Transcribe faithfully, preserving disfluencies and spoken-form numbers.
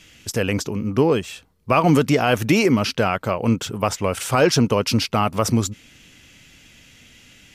Ist er längst unten durch? Warum wird die AfD immer stärker? Und was läuft falsch im deutschen Staat? Was muss